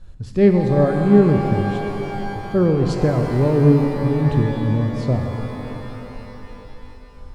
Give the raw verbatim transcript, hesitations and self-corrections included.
The stables are nearly finished, a thoroughly stout, well-rooted lean-to on the north side.